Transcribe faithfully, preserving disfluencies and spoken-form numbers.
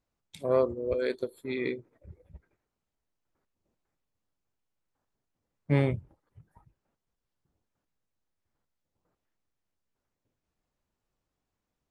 اه اللي هو ايه ده في ايه. مم.